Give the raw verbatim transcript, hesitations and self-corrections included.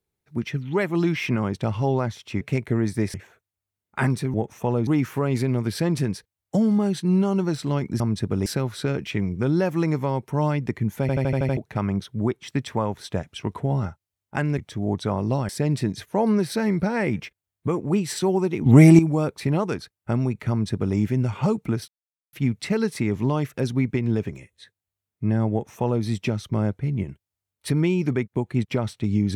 which had revolutionized her whole attitude. Kicker is this. And to what follows, rephrase another sentence. Almost none of us like the come to believe. Self-searching, the levelling of our pride, the confession shortcomings which the twelve steps require, and the towards our life. Sentence from the same page. But we saw that it really works in others, and we come to believe in the hopeless futility of life as we've been living it. Now what follows is just my opinion. To me, the big book is just a user